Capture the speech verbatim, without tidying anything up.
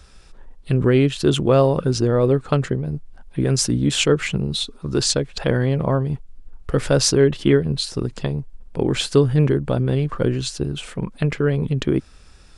enraged as well as their other countrymen against the usurpations of the sectarian army, professed their adherence to the king, but were still hindered by many prejudices from entering into a